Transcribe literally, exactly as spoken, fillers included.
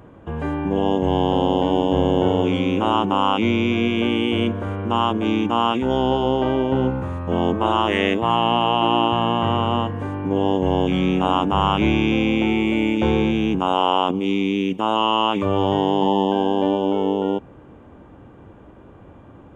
もういらない涙よお前はもういらない涙よ